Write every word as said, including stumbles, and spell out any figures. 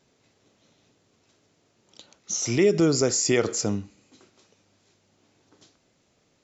следуя за сердцем